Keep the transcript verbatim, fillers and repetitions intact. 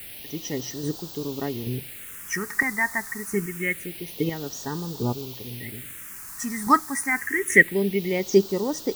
отвечающего за культуру в районе. Четкая дата открытия библиотеки стояла в самом главном календаре. Через год после открытия план библиотеки Роста